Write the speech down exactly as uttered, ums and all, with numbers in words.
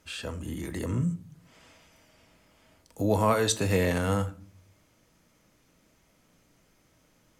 Shamiriam. O højeste Herre,